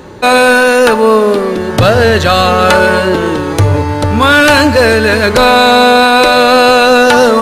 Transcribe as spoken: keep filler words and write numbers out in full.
वो बजाओ मंगल गा